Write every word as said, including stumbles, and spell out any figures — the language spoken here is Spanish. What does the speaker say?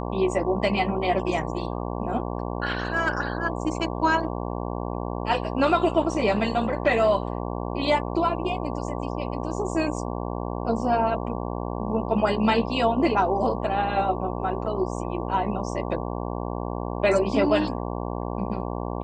y según tenían un Airbnb, ¿no? Ajá, ajá, sí sé cuál. Al- No me acuerdo cómo se llama el nombre, pero y actúa bien, entonces dije, entonces es, o sea, p- como el mal guión de la otra, mal producido, ay, no sé, pero, pero dije, bueno, Sí, ujú.